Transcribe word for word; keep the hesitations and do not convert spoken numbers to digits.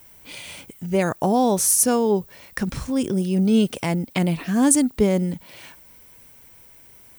they're all so completely unique, and, and it hasn't been